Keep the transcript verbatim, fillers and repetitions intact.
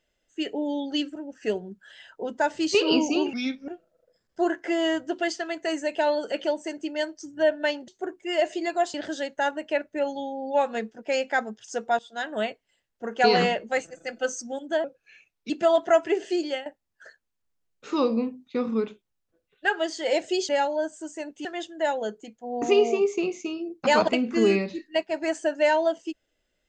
o livro, o filme. Está fixe sim, o, sim. o livro, porque depois também tens aquele, aquele sentimento da mãe, porque a filha gosta de ir rejeitada, quer pelo homem, porque aí acaba por se apaixonar, não é? Porque ela é, vai ser sempre a segunda, e pela própria filha. Fogo, que horror. Não, mas é fixe ela se sentir mesmo dela, tipo... Sim, sim, sim, sim. Ela ah, pá, que, que tipo, na cabeça dela fica